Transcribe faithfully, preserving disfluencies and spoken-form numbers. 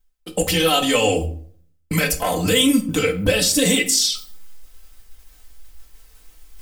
Op je radio. Met alleen de beste hits.